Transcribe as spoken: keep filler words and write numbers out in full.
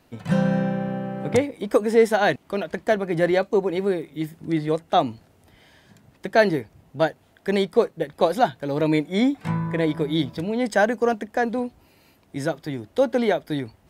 Okay, ikut keselesaan. Kau nak tekan pakai jari apa pun, even if with your thumb. Tekan je. But kena ikut that chords lah. Kalau orang main E, kena ikut E. Semuanya cara korang tekan tu is up to you. Totally up to you.